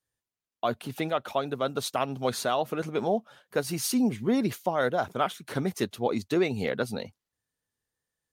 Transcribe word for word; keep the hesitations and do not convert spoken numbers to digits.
I think I kind of understand myself a little bit more, because he seems really fired up and actually committed to what he's doing here, doesn't he?